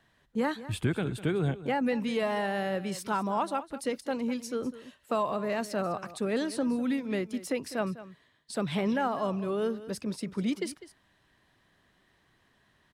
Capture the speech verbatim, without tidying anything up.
Ja. I stykker, stykket her. Ja, men vi, er, vi strammer også op på teksterne hele tiden, for at være så aktuelle som muligt med de ting, som, som handler om noget, hvad skal man sige, politisk.